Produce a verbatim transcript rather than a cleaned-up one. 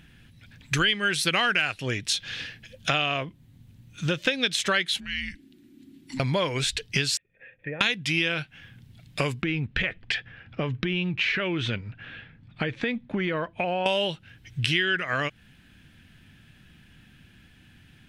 dreamers that aren't athletes. Uh, the thing that strikes me the most is the idea of being picked, of being chosen. I think we are all geared our